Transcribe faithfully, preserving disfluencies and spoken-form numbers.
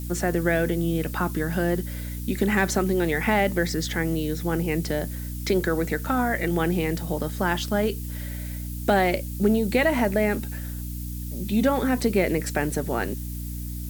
the side of the road and you need to pop your hood, you can have something on your head versus trying to use one hand to tinker with your car and one hand to hold a flashlight. But when you get a headlamp, you don't have to get an expensive one.